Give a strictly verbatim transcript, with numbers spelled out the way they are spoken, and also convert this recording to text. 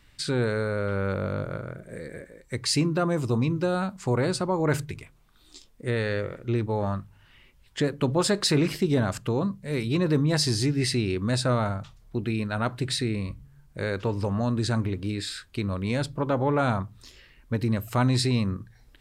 εξήντα με εβδομήντα φορές απαγορεύτηκε. Ε, λοιπόν, και το πώς εξελίχθηκε αυτό, ε, γίνεται μια συζήτηση μέσα από την ανάπτυξη ε, των δομών της αγγλικής κοινωνίας. Πρώτα απ' όλα με την εμφάνιση